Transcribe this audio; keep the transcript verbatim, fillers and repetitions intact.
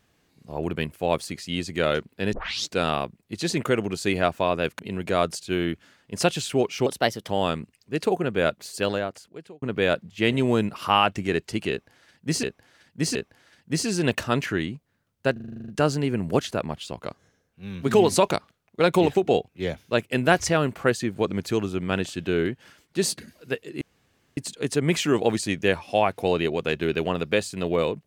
oh, it would have been five, six years ago. And it's just, uh, it's just incredible to see how far they've, in regards to, in such a short, short space of time, they're talking about sellouts. We're talking about genuine, hard to get a ticket. This is it. This is it. This is in a country that doesn't even watch that much soccer. Mm-hmm. We call it soccer. We don't call yeah. it football. Yeah. Like, and that's how impressive what the Matildas have managed to do. Just, it's it's a mixture of, obviously, they're high quality at what they do. They're one of the best in the world.